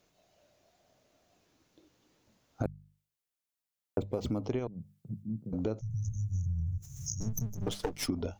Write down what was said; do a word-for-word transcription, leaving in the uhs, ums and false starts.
Посмотрел, когда-то просто чудо.